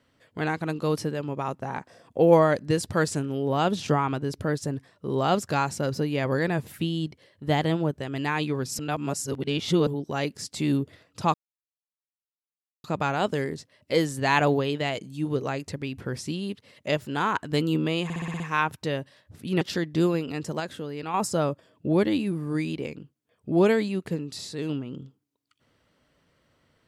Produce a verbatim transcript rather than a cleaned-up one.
We're not going to go to them about that. Or this person loves drama. This person loves gossip. So yeah, we're going to feed that in with them. And now you're someone who likes to talk about others. Is that a way that you would like to be perceived? If not, then you may have to, you know, what you're doing intellectually. And also, what are you reading? What are you consuming?